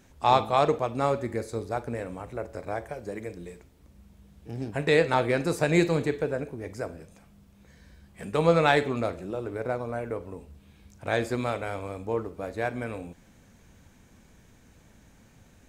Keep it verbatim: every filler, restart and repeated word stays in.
ఆ car Padmavati guest house దాకా నేను మాట్లాడతా రాక జరిగింది లేదు. అంటే నాకు ఎంత సన్నిహితం అని చెప్పేదానికి ఒక ఎగ్జాంపుల్ చెప్తాను. ఎంతోమంది నాయకులు ఉన్నారు జిల్లాలో. వీర్రాఘవ నాయుడు అప్పుడు రాయలసీమ బోర్డు చైర్మన్,